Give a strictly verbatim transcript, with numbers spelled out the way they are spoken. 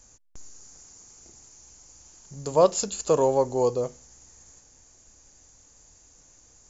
двадцать второго года